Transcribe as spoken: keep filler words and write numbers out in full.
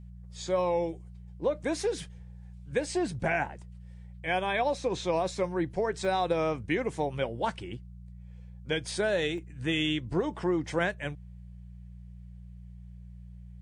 So, look, this is this is bad. And I also saw some reports out of beautiful Milwaukee that say the Brew Crew, Trent, and